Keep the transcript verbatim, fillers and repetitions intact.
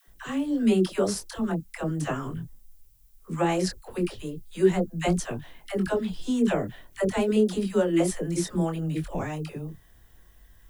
I'll make your stomach come down. Rise quickly, you had better, and come hither, that I may give you a lesson this morning before I go.